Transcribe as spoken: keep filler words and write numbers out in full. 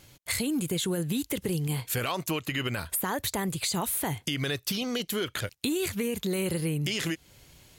Kinder in der Schule weiterbringen. Verantwortung übernehmen. Selbstständig arbeiten. In einem Team mitwirken. Ich werde Lehrerin. Ich will